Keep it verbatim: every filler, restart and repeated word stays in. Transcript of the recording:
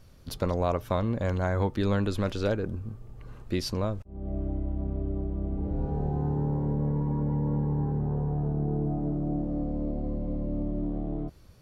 It's been a lot of fun, and I hope you learned as much as I did. Peace and love.